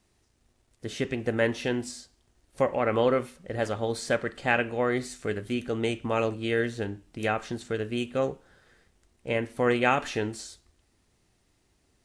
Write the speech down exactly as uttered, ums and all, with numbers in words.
The shipping dimensions for automotive, it has a whole separate categories for the vehicle make, model, years, and the options for the vehicle. And for the options,